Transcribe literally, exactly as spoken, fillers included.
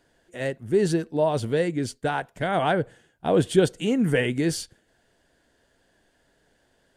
at visit las vegas dot com. I I was just in Vegas